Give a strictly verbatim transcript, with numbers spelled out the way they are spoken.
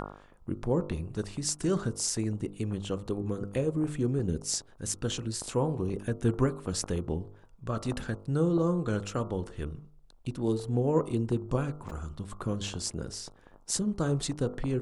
reporting that he still had seen the image of the woman every few minutes, especially strongly at the breakfast table, but it had no longer troubled him. It was more in the background of consciousness. Sometimes it appeared